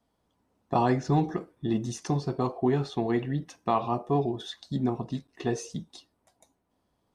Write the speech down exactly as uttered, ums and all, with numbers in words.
Par exemple, les distances à parcourir sont réduites par rapport au ski nordique classique.